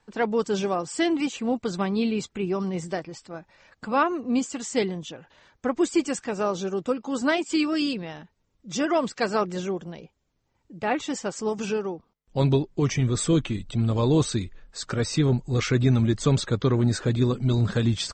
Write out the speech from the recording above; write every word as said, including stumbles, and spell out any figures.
от работы жевал сэндвич, ему позвонили из приемной издательства. «К вам, мистер Селлинджер». «Пропустите», — сказал Жиру, — «только узнайте его имя». «Джером», — сказал дежурный. Дальше со слов Жиру. Он был очень высокий, темноволосый, с красивым лошадиным лицом, с которого не сходила меланхолическая